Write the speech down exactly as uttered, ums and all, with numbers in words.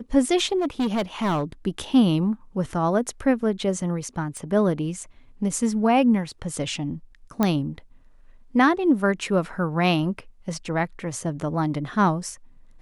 The position that he had held became, with all its privileges and responsibilities, Missus Wagner's position, claimed, not in virtue of her rank as directress of the London house,